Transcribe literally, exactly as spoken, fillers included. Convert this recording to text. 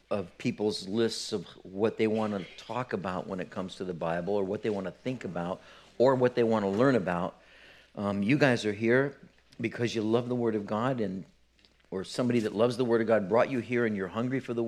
of people's lists of what they want to talk about when it comes to the Bible, or what they want to think about, or what they want to learn about. Um, you guys are here because you love the Word of God, and or somebody that loves the Word of God brought you here and you're hungry for the